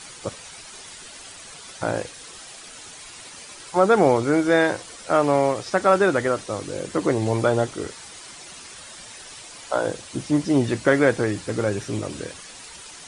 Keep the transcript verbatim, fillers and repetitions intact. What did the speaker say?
はい。まあでも全然、あの、下から出るだけだったので、特に問題なく、はい。いちにちにじゅっかいぐらいトイレ行ったぐらいで済んだんで。